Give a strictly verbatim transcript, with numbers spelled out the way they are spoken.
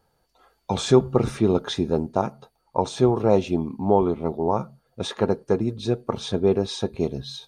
El seu perfil accidentat, el seu règim molt irregular, es caracteritza per severes sequeres.